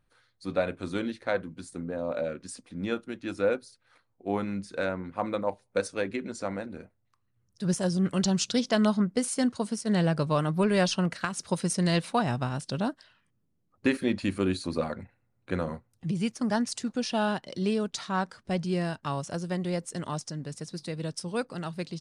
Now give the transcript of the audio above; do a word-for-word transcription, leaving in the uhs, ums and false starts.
so deine Persönlichkeit, du bist dann mehr äh, diszipliniert mit dir selbst und ähm, haben dann auch bessere Ergebnisse am Ende. Du bist also unterm Strich dann noch ein bisschen professioneller geworden, obwohl du ja schon krass professionell vorher warst, oder? Definitiv, würde ich so sagen. Genau. Wie sieht so ein ganz typischer Leo-Tag bei dir aus? Also wenn du jetzt in Austin bist, jetzt bist du ja wieder zurück und auch wirklich